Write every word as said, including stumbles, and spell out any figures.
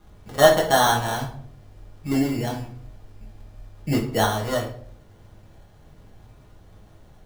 ราชการนะมือเหลืองหยุดด่าด้วย